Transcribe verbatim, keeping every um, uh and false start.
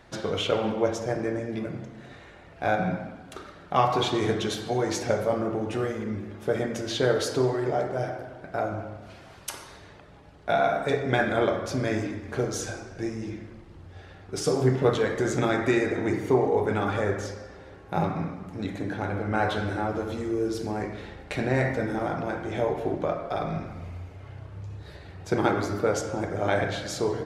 It's got a show on the West End in England. Um, after she had just voiced her vulnerable dream, for him to share a story like that, um, uh, it meant a lot to me, because the, the Solvi project is an idea that we thought of in our heads. Um, and you can kind of imagine how the viewers might connect and how that might be helpful, but um, tonight was the first night that I actually saw it.